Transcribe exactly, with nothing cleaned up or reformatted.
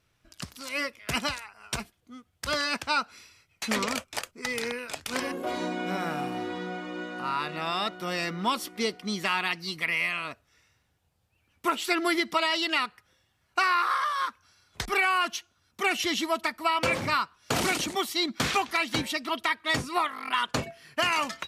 Ano, to je moc pěkný zahradní grill. Proč ten můj vypadá jinak? Ah! Proč? Proč je život taková mrcha? Proč musím po každý všechno takhle zvorat?